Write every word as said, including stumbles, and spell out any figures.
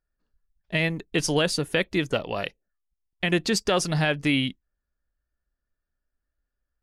And it's less effective that way. And it just doesn't have the